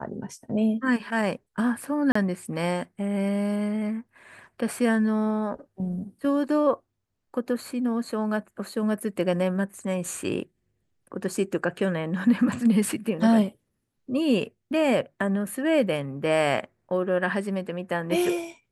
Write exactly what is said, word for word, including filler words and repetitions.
ありましたね。はいはい。あ、そうなんですね。えー、私、あの、うん。ちょうど今年のお正月、お正月っていうか年末年始、今年っていうか去年の年末年始っていうのかな、はい。に、で、あの、スウェーデンでオーロラ初めて見たんです。え